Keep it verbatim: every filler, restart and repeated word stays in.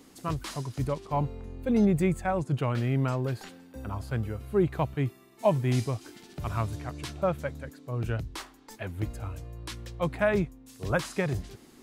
it's man photography dot com. Fill in your details to join the email list and I'll send you a free copy of the ebook on how to capture perfect exposure every time. Okay, let's get into it.